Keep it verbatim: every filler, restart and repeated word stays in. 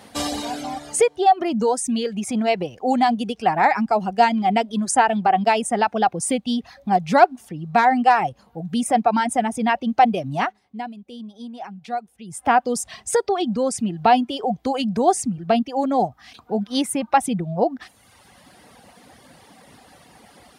Setyembre dos mil diecinueve, unang gideklarar ang kauhagan nga nag-inusarang barangay sa Lapu-Lapu City nga drug-free barangay. Ug bisan pa man sa nasinating pandemya, na-maintain niini ang drug-free status sa tuig dos mil twenty ug tuig dos mil twenty-one. Ug isip pasidungog,